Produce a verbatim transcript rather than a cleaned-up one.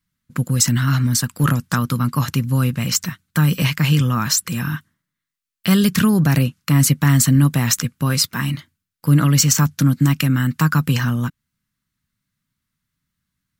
pukuisen hahmonsa kurottautuvan kohti voiveista tai ehkä hilloastiaa. Elli Truberg käänsi päänsä nopeasti poispäin, kuin olisi sattunut näkemään takapihalla